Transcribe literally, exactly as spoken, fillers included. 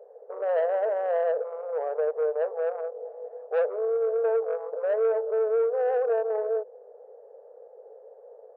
وإنهم ليقولون